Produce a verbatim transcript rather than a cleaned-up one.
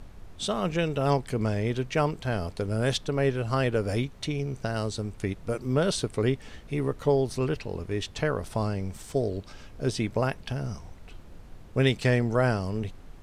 Sergeant Alcmeida jumped out at an estimated height of eighteen thousand feet, but mercifully he recalls little of his terrifying fall as he blacked out. When he came round,